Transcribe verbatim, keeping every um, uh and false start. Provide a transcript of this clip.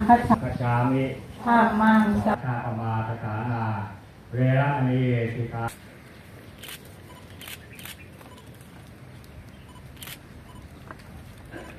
คัจฉามิธัมมังสัทธามาสถานาเวรมณีสิกขา